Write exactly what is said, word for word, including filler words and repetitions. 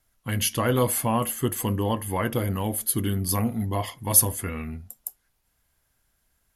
Ein steiler Pfad führt von dort weiter hinauf zu den Sankenbach-Wasserfällen.